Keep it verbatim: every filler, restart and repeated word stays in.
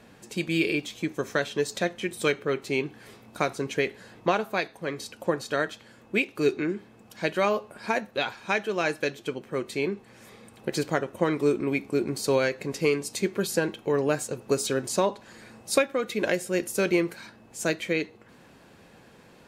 T B H Q for freshness, textured soy protein concentrate, modified cornstarch, wheat gluten, hydro hyd uh, hydrolyzed vegetable protein, which is part of corn gluten, wheat gluten, soy, contains two percent or less of glycerin salt, soy protein isolate, sodium citrate,